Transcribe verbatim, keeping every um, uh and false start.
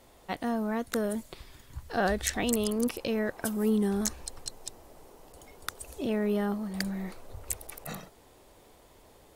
Oh, we're at the uh, training air arena area, whatever.